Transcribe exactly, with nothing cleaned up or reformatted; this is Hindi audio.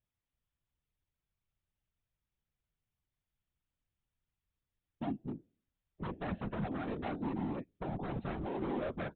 पैसे तो हमारे पास भी नहीं है, तुम कौन सा बोल रहे हो?